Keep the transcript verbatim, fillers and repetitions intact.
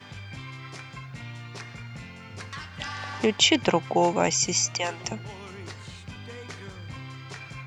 включи другого ассистента